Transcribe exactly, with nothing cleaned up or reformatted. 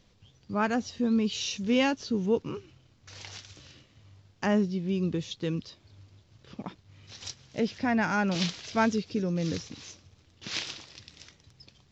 war das für mich schwer zu wuppen. Also die wiegen bestimmt, boah, echt keine Ahnung, zwanzig Kilo mindestens.